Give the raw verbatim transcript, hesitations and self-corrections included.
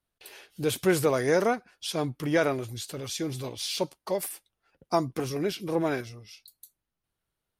Després de la guerra s'ampliaren les instal·lacions del Sovkhoz amb presoners romanesos.